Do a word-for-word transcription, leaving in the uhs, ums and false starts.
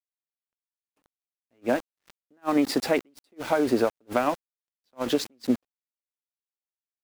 There you go. Now I need to take these two hoses off of the valve, so I'll just need some